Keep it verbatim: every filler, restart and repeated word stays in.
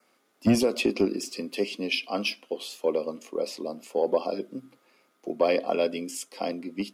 Dieser Titel ist den technisch anspruchsvolleren Wrestlern vorbehalten, wobei allerdings kein Gewicht